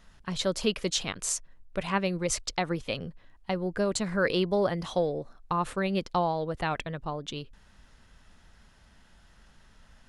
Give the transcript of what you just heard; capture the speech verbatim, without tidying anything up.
I shall take the chance, but having risked everything, I will go to her able and whole, offering it all without an apology.